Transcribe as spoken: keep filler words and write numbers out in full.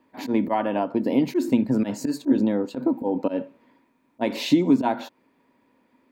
actually brought it up. It's interesting because my sister is neurotypical, but like she was actually